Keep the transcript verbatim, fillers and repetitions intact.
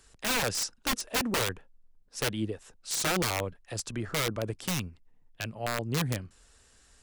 "Alice, that's Edward," said Edith, so loud as to be heard by the king and all near him.